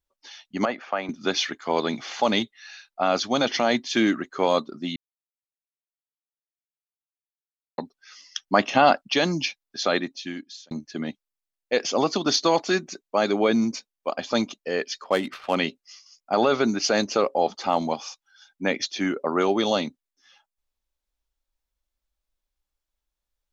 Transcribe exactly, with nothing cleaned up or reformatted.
You might find this recording funny, as when I tried to record the my cat Ginge decided to sing to me. It's a little distorted by the wind, but I think it's quite funny. I live in the centre of Tamworth, next to a railway line.